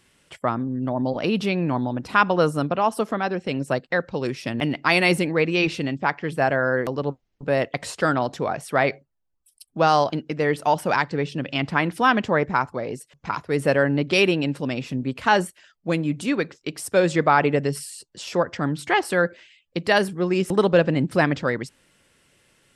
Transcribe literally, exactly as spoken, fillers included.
from normal aging, normal metabolism, but also from other things like air pollution and ionizing radiation and factors that are a little bit external to us, right? Well, in, there's also activation of anti-inflammatory pathways, pathways that are negating inflammation, because when you do ex- expose your body to this short-term stressor, it does release a little bit of an inflammatory response.